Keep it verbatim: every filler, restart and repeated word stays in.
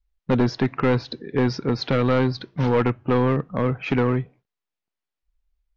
The district crest is a stylized water plover or shidori.